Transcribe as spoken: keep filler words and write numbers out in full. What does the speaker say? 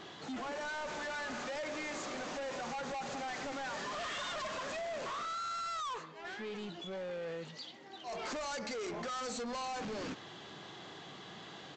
What up? We are in Vegas. We're gonna play at the Hard Rock tonight. Come out. Pretty bird. Oh, crikey, got us a live one.